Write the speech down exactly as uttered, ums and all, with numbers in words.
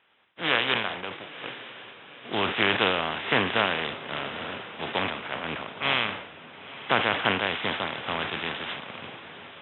越来越难的部分，我觉得啊，现在呃，我光讲台湾团，嗯，大家看待线上演唱会这件事情。